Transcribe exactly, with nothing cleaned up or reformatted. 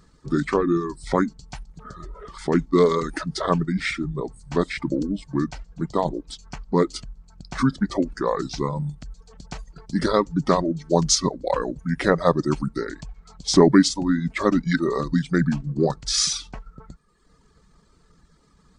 They try to fight fight the contamination of vegetables with McDonald's. But truth be told, guys, um, you can have McDonald's once in a while. You can't have it every day. So basically, try to eat it at least maybe once